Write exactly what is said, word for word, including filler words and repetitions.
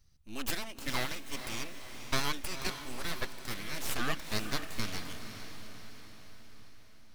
مجرم کھلاڑی کی ٹیم پینلٹی کے پورے وقت کے لیے سڑک کے اندر کھیلے گی